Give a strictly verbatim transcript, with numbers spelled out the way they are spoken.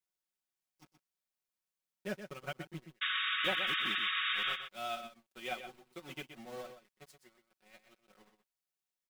Yeah, but I'm happy to meet you. Yeah, thank you. Um, so yeah, we'll certainly get more like